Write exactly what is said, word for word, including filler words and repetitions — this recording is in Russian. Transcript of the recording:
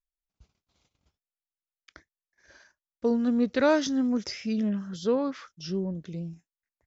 полнометражный мультфильм зов джунглей